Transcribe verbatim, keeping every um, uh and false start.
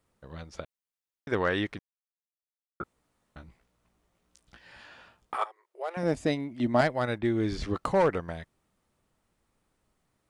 It runs that. Either way, you can. Um, one other thing you might want to do is record a Mac.